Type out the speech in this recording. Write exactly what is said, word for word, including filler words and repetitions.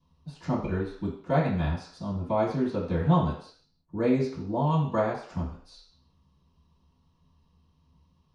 As trumpeters with dragon masks on the visors of their helmets raised long brass trumpets.